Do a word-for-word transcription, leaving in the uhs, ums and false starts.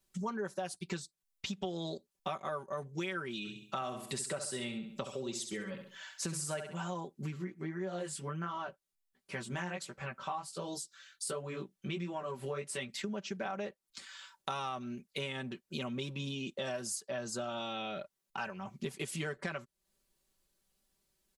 wonder if that's because people are, are, are wary of discussing the Holy Spirit, since it's like, well, we re- we realize we're not charismatics or Pentecostals, so we maybe want to avoid saying too much about it. Um, and, you know, maybe as, as, uh, I don't know, if, if you're kind of